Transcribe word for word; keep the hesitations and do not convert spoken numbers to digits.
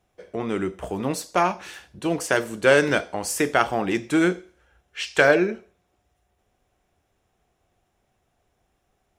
on ne le prononce pas. Donc, ça vous donne, en séparant les deux, shtel,